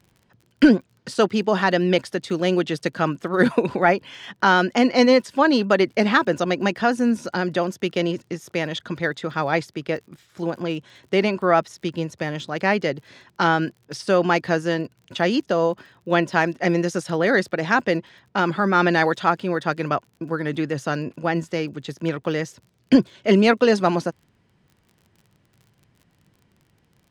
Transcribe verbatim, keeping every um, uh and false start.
So people had to mix the two languages to come through, right? Um, and, and it's funny, but it, it happens. I'm like, my cousins um, don't speak any Spanish compared to how I speak it fluently. They didn't grow up speaking Spanish like I did. Um, so my cousin Chayito, one time, I mean, this is hilarious, but it happened. Um, her mom and I were talking. We're talking about, we're going to do this on Wednesday, which is miércoles. El miércoles vamos a